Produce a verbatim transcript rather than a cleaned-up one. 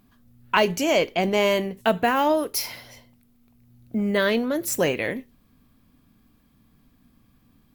I did. And then about nine months later,